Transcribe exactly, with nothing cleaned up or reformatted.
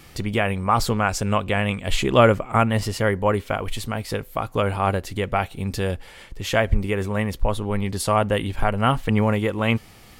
to be gaining muscle mass and not gaining a shitload of unnecessary body fat, which just makes it a fuckload harder to get back into the shape and to get as lean as possible when you decide that you've had enough and you want to get lean.